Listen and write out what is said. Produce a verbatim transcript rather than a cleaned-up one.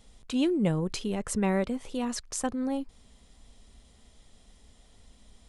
Do you know T X Meredith? He asked suddenly.